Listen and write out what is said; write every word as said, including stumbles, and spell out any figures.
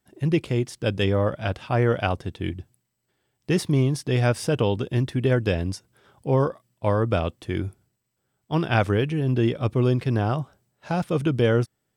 indicates that they are at higher altitude. This means they have settled into their dens, or are about to. On average, in the Upperland Canal, half of the bears